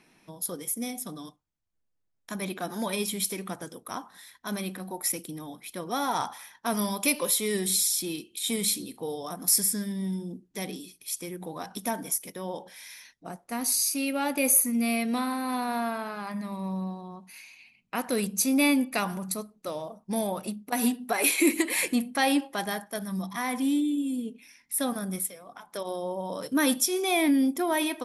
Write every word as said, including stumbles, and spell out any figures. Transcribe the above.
そうですね、その、アメリカのもう永住してる方とか、アメリカ国籍の人は、あの、結構修士、修士にこう、あの、進んだりしてる子がいたんですけど、私はですね、まあ、あの、あと一年間もちょっと、もういっぱいいっぱいいっぱいいっぱいだったのもあり、そうなんですよ。あと、まあ一年とはいえ